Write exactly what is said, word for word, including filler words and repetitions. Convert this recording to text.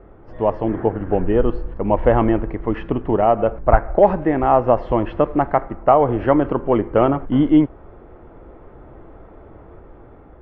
A situação do Corpo de Bombeiros é uma ferramenta que foi estruturada para coordenar as ações tanto na capital, região metropolitana e em